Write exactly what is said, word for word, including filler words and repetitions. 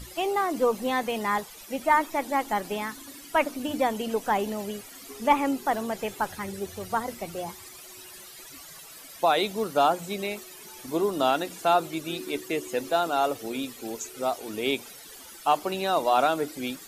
इन्हां जोगियां दे नाल विचार चर्चा करदिआं भटकदी जांदी लुकाई नूं भी वहम भरम अते पखंड विचों बाहर कढिआ। भाई गुरदास जी ने गुरु नानक साहब जी की इत्थे सिद्धां नाल होई गोष्ठ का उल्लेख अपनियां वारां विच भी